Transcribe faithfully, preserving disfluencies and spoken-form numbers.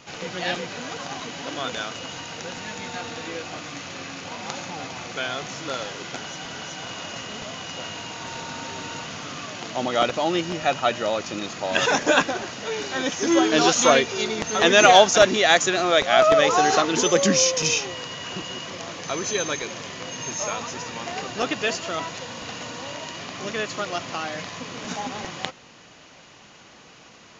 For them. Come on now. Bounce slow. Oh my god, if only he had hydraulics in his car. and it's just like, and, just like and then all of a sudden he accidentally like activates it or something. It's just like doosh, doosh. I wish he had like a his sound system on it. Look at this truck. Look at its front left tire.